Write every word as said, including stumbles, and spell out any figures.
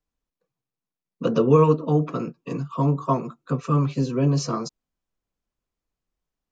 But the World Open in Hong Kong confirmed his renaissance.